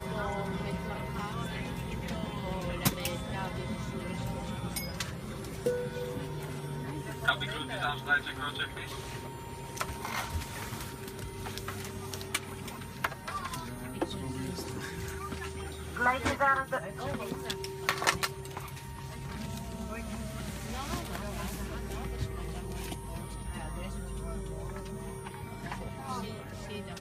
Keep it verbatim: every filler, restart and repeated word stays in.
Copy, crew is aansluiten, check road check please. Gleitjes aan het...